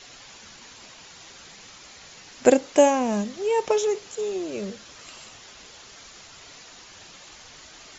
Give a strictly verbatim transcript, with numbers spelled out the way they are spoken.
братан я пошутил